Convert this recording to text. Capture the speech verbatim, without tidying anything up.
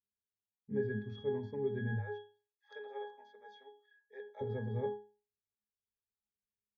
Mais elle touchera l'ensemble des ménages, freinera leur consommation et aggravera